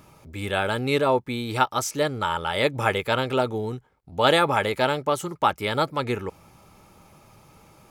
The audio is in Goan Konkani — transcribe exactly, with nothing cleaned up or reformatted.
बिराडांनी रावपी ह्या असल्या नालायक भाडेकारांक लागून बऱ्या भाडेकारांकपासून पातयेनात मागीर लोक.